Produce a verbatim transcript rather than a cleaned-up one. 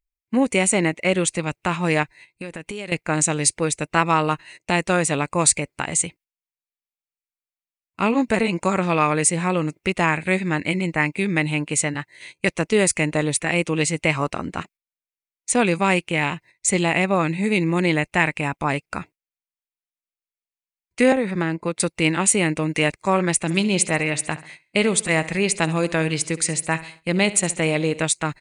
Muut jäsenet edustivat tahoja, joita tiedekansallispuisto tavalla tai toisella koskettaisi. Alun perin Korhola olisi halunnut pitää ryhmän enintään kymmenhenkisenä, jotta työskentelystä ei tulisi tehotonta. Se oli vaikeaa, sillä Evo on hyvin monille tärkeä paikka. Työryhmään kutsuttiin asiantuntijat kolmesta ministeriöstä, edustajat Riistanhoitoyhdistyksestä ja Metsästäjäliitosta